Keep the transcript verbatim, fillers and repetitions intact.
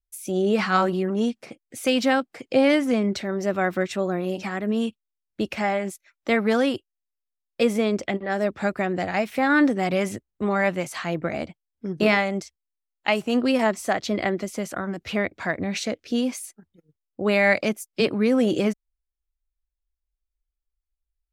see how unique Sage Oak is in terms of our Virtual Learning Academy, because there really isn't another program that I found that is more of this hybrid. Mm-hmm. And I think we have such an emphasis on the parent partnership piece, mm-hmm. where it's it really is